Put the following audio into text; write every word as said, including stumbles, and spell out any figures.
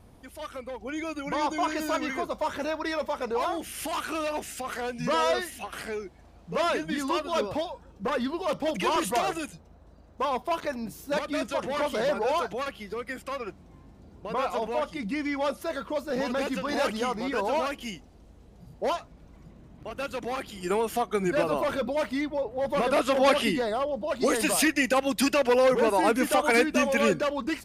You fucking dog, what are you gonna do? What are you gonna do? Fucking Sam, you caused a fucking hit. What are you gonna fucking do? Oh, fucking, oh, fucking, bro. Fucking. Bro, you look like Paul. Bro, you look like Paul Blart, bro. Bro, I'll fucking snap you fucking across the head, right? Don't get started. Bro, I'll fucking give you one second across the head, make you bleed out the other ear, alright? What? My dad's a blocky, you don't fucking me, brother. That's a fucking blocky. What, what fucking? My dad's a blocky. What's the Sydney double two double O, brother? I've been fucking heading into it.